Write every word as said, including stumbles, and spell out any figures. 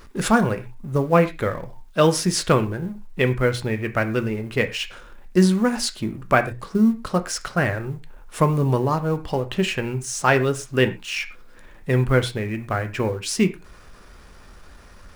Finally, the white girl, Elsie Stoneman, impersonated by Lillian Gish, is rescued by the Ku Klux Klan from the mulatto politician Silas Lynch, impersonated by George Segal.